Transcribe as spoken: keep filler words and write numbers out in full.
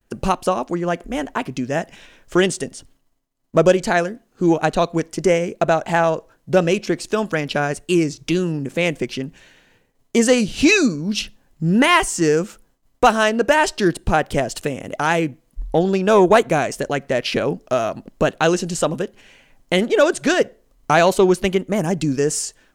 that pops off where you're like, man, I could do that. For instance, my buddy Tyler, who I talked with today about how the Matrix film franchise is doomed to fan fiction, is a huge, massive Behind the Bastards podcast fan. I only know white guys that like that show, um, but I listened to some of it, and, you know, it's good. I also was thinking, man, I do this